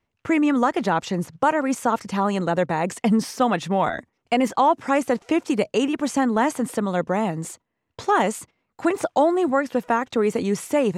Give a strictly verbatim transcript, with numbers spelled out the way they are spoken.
premium luggage options, buttery soft Italian leather bags, and so much more. And is all priced at fifty to eighty percent less than similar brands. Plus, Quince only works with factories that use safe,